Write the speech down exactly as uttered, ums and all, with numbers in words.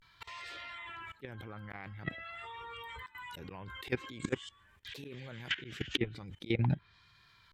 แก้พลังงานครับเดี๋ยวลองเทสอีกสักเกมก่อนครับอีกสักเกมสองเกมครับ